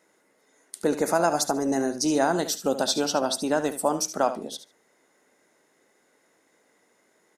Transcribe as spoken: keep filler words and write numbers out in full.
Pel que fa a l'abastament d'energia, l'explotació s'abastirà de fonts pròpies.